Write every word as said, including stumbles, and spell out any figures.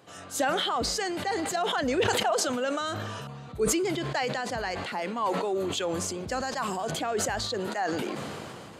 想好圣诞交换礼物要挑什么了吗？我今天就带大家来台贸购物中心，教大家好好挑一下圣诞礼物。